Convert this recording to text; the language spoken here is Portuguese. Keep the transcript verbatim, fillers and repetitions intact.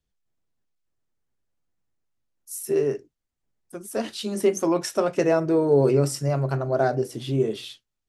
Você, tudo certinho, você falou que você estava querendo ir ao cinema com a namorada esses dias.